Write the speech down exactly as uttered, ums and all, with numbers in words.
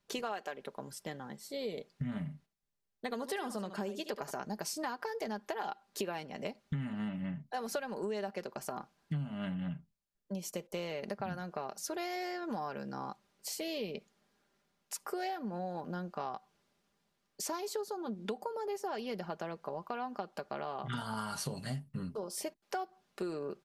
着替えたりとかもしてないし、うん、なんかもちろんその会議とかさなんかしなあかんってなったら着替えんやで、うんうんうん、でもそれも上だけとかさ、うんうんうん、にしててだからなんかそれもあるなし机もなんか最初そのどこまでさ家で働くか分からんかったからああそうね、うん、そうセットアップ